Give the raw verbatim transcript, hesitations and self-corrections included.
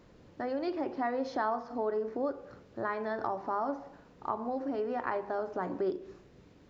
the unit can carry shelves holding food linen or files or move heavier items like beds